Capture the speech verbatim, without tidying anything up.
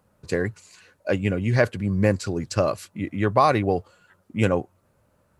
uh, you know, you have to be mentally tough. Y- your body will, you know,